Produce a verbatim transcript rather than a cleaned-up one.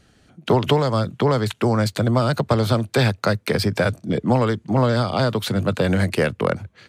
tuleva, tulevista duuneista, niin mä oon aika paljon saanut tehdä kaikkea sitä. Että mulla oli, mulla oli ihan ajatuksena, että mä teen yhden kiertueen